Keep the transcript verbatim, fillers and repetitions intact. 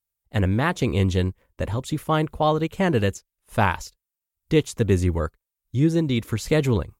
and a matching engine that helps you find quality candidates fast. Ditch the busy work. Use Indeed for scheduling,